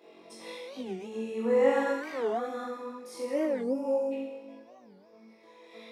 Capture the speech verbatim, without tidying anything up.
He will come to me.